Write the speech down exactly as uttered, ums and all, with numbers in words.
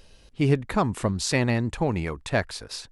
He had come from San Antonio, Texas.